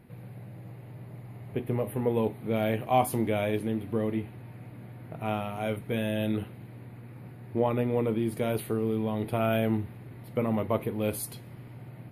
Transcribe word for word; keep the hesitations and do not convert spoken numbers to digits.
Picked him up from a local guy. Awesome guy. His name's Brody. Uh, I've been wanting one of these guys for a really long time. It's been on my bucket list.